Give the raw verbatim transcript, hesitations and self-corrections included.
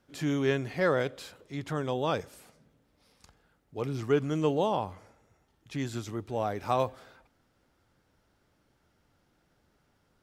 to inherit eternal life. What is written in the law? Jesus replied. How